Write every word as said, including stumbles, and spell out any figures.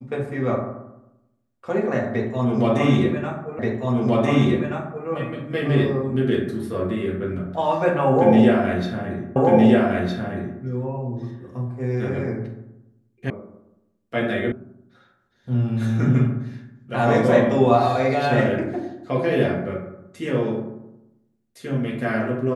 เป็นฟีลแบบเขาเรียกอะไรเบสออนทูสตอรี่ไหมนะเบสออนทูสตอรี่ไหมนะไม่ไม่ไม่เอไม่ไม่อเบสทูสตอรี่เป็นแบบอ๋อเป็นโนเวเป็นลนิยายใช่โนเวเป็นนิลยายใช่โนเวลโอเคแต่แบบไปไหนก็ อืม แล้วเขาก็หาเรื่องใส่ตัวเอาใช่ง่ายเขาแค่อยากแบบเที่ยวเที่ยวอเมริการอบ